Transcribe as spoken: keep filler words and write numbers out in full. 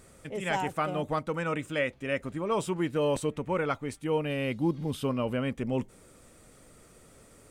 Esatto. Che fanno quantomeno riflettere. Ecco, ti volevo subito sottoporre la questione Gudmundsson, ovviamente molto